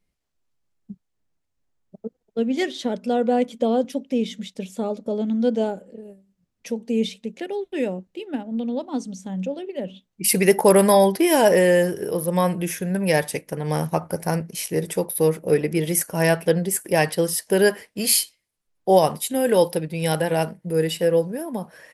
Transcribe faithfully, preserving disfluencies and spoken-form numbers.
Olabilir. Şartlar belki daha çok değişmiştir. Sağlık alanında da e, çok değişiklikler oluyor, değil mi? Ondan olamaz mı sence? Olabilir. İşte bir de korona oldu ya, e, o zaman düşündüm gerçekten, ama hakikaten işleri çok zor. Öyle bir risk, hayatlarının risk, yani çalıştıkları iş o an için öyle oldu. Tabii dünyada her an böyle şeyler olmuyor ama